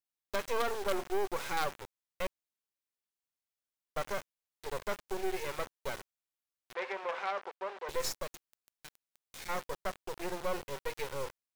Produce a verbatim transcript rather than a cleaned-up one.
tewalungal gogo haago baka ko takkoniri e maggal bege mo haago gonɗo lestati haako takkonirgal e bege o